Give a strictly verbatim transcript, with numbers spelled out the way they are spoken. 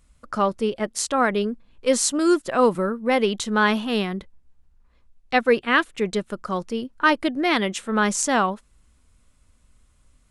difficulty at starting is smoothed over, ready to my hand. Every after difficulty I could manage for myself.